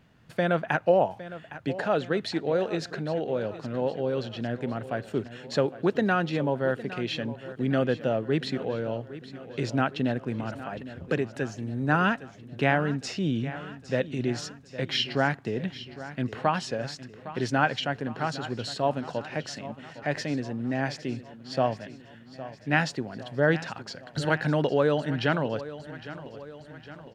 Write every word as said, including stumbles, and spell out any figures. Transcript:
fan of at all, because rapeseed oil is canola oil. Canola oil is a genetically modified food. So with the non G M O verification, we know that the rapeseed oil is not genetically modified, but it does not guarantee that it is extracted and processed. It is not extracted and processed with a solvent called hexane. Hexane is a nasty solvent. Nasty one. It's very toxic. This is why canola oil in general is